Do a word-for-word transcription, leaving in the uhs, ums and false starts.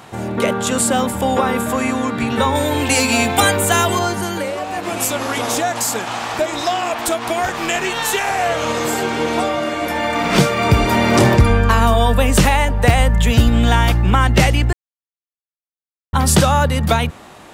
Get yourself a wife or you'll be lonely. Once I was a little. Robinson rejects it. They lob to Barton and he jams. I always had that dream like my daddy. I started right.